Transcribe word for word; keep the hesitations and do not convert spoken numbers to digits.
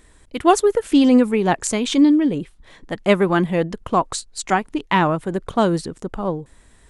It was with a feeling of relaxation and relief that everyone heard the clocks strike the hour for the close of the poll.